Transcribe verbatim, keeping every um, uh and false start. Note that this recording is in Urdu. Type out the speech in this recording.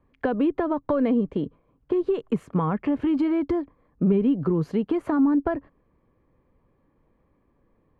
کبھی توقع نہیں تھی کہ یہ اسمارٹ ریفریجریٹر میری گروسری کے سامان پر